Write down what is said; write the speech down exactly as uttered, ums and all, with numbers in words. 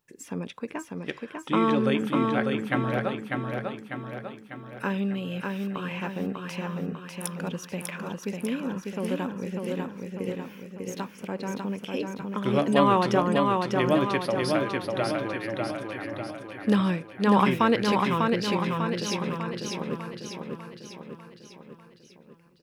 So much quicker, so much yep. quicker. Do you delete, um, do you delete camera out, camera out, camera out, camera out? Only if only I haven't, I haven't um, got a spare card with me and filled it up with it up with it up with stuff that I don't want to keep. No, I don't. No, I don't. One of the tips, one of the tips, don't. No, no, I find it too. I find it too. I find it just. I find it just.